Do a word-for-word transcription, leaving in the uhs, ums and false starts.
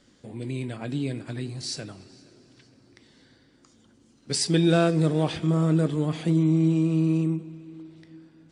المؤمنين علي عليه السلام. بسم الله الرحمن الرحيم.